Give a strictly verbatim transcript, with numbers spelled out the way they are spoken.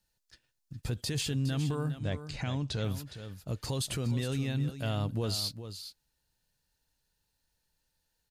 petition, petition number, number, that count, that count of, of uh, close to a million, million uh, was... Uh, was